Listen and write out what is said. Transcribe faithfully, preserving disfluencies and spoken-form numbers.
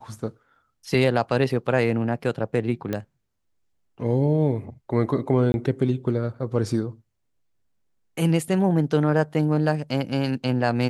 Justo. Sí, él apareció por ahí en una que otra película. Oh, ¿cómo en, cu- cómo en qué película ha aparecido? En este momento no la tengo en la, en, en, en la mente.